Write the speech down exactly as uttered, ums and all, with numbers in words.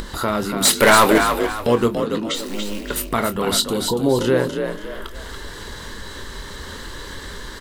Nacházím zprávu o dobrodružství v Paradolské komoře.